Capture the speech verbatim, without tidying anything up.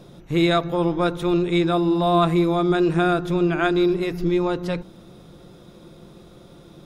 هي قربة إلى الله ومنهاة عن الإثم وتك